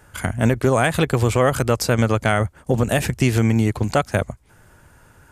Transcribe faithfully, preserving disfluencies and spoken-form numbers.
En ik wil eigenlijk ervoor zorgen dat zij met elkaar op een effectieve manier contact hebben.